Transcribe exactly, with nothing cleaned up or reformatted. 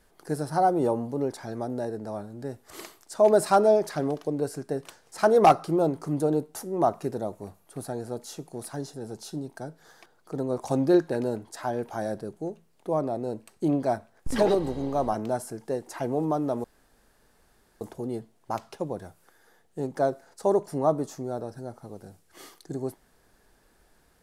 그래서 사람이 염분을 잘 만나야 된다고 하는데, 처음에 산을 잘못 건드렸을 때 산이 막히면 금전이 툭 막히더라고요. 조상에서 치고 산신에서 치니까. 그런 걸 건들 때는 잘 봐야 되고, 또 하나는 인간, 새로 누군가 만났을 때 잘못 만나면 돈이 막혀버려. 그러니까 서로 궁합이 중요하다고 생각하거든. 그리고